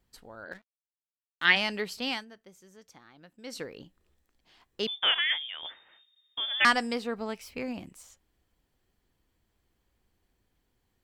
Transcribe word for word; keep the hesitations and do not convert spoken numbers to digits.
were, I understand that this is a time of misery. A not a miserable experience.